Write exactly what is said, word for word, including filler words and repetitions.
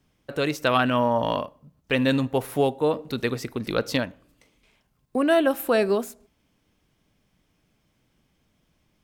stavano prendendo un po' fuoco tutte queste coltivazioni. Uno de los fuegos